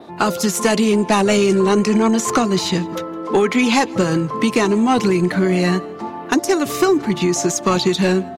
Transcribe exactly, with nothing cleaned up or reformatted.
After studying ballet in London on a scholarship, Audrey Hepburn began a modeling career until a film producer spotted her